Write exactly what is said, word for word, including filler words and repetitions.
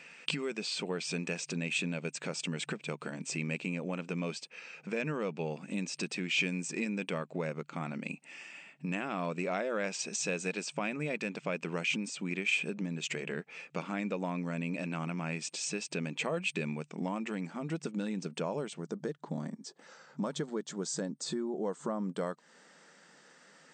You are the source and destination of its customers' cryptocurrency, making it one of the most venerable institutions in the dark web economy. Now, the I R S says it has finally identified the Russian-Swedish administrator behind the long-running anonymized system and charged him with laundering hundreds of millions of dollars worth of bitcoins, much of which was sent to or from dark